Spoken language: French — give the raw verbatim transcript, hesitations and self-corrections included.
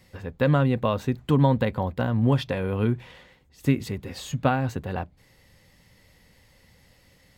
Ça s'est tellement bien passé, tout le monde était content, moi j'étais heureux. C'était, c'était super, c'était la